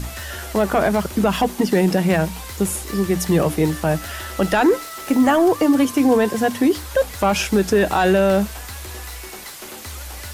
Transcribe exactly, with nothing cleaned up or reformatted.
Und man kommt einfach überhaupt nicht mehr hinterher. Das, so geht's mir auf jeden Fall. Und dann, genau im richtigen Moment, ist natürlich das Waschmittel alle.